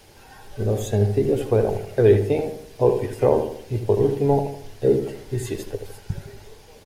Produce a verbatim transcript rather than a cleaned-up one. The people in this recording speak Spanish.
Los sencillos fueron "Everything", "All Big Throw" y por último "Eight Sisters".